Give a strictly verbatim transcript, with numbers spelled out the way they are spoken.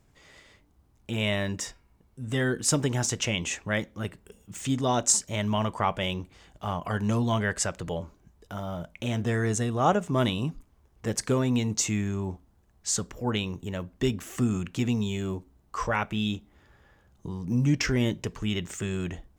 And there something has to change, right? Like feedlots and monocropping uh, are no longer acceptable. Uh, and there is a lot of money that's going into supporting, you know, big food, giving you crappy, nutrient depleted food